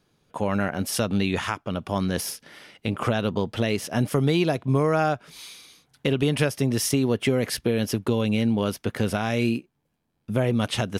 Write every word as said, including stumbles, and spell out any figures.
corner, and suddenly you happen upon this incredible place. And for me, like Mura, it'll be interesting to see what your experience of going in was, because I very much had the